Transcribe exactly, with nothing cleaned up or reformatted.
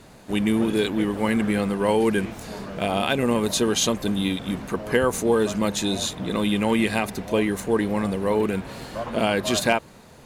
We knew that we were going to be on the road, and uh, I don't know if it's ever something you, you prepare for as much as, you know, you know you have to play your forty-one on the road, and uh, it just happened.